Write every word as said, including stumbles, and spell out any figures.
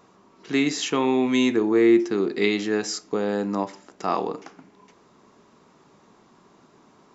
please show me the way to Asia Square North Tower